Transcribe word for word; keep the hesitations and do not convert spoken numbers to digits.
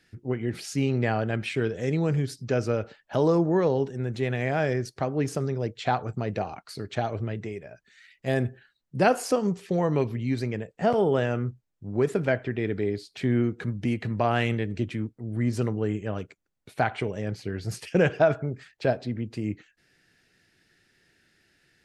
what you're seeing now, and I'm sure that anyone who does a hello world in the Gen A I is probably something like chat with my docs or chat with my data. And that's some form of using an L L M with a vector database to com- be combined and get you reasonably, you know, like factual answers instead of having ChatGPT